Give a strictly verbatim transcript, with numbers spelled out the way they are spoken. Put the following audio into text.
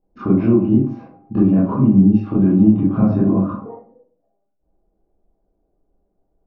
Joe Ghiz devient Premier ministre de l'île du Prince-Édouard.